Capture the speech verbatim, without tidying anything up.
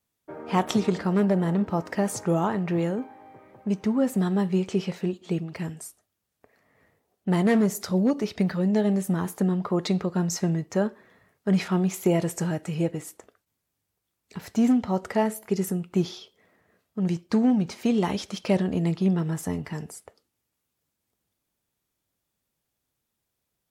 Herzlich willkommen bei meinem Podcast Raw and Real, wie du als Mama wirklich erfüllt leben kannst. Mein Name ist Ruth, ich bin Gründerin des Mastermom Coaching Programms für Mütter und ich freue mich sehr, dass du heute hier bist. Auf diesem Podcast geht es um dich und wie du mit viel Leichtigkeit und Energie Mama sein kannst.